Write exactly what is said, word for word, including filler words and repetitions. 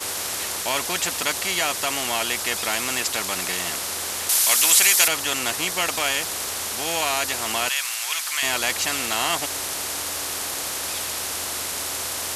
और कुछ तरक्की याफ्ता ममालिक के प्राइम मिनिस्टर बन गए हैं। और दूसरी तरफ जो नहीं पढ़ पाए वो आज हमारे मुल्क में इलेक्शन ना हो